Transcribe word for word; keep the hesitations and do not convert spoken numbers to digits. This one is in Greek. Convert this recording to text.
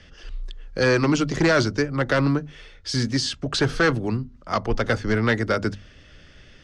Ε, νομίζω ότι χρειάζεται να κάνουμε συζητήσεις που ξεφεύγουν από τα καθημερινά και τα τέτοια.